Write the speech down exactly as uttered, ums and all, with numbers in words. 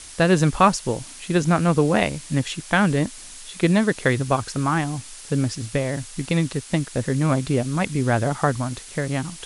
That is impossible. She does not know the way, and if she found it, she could never carry the box a mile, said Missus Bear, beginning to think that her new idea might be rather a hard one to carry out.